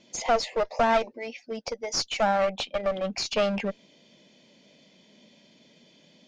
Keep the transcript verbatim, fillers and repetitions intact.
has replied briefly to this charge in an exchange with